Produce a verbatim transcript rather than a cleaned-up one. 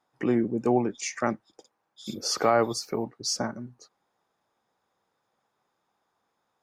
blew with all its strength, and the sky was filled with sand.